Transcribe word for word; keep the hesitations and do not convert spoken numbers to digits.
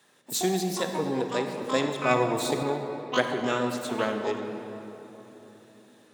As soon as he set foot in the place, the famous barber will signal, recognized, surrounded.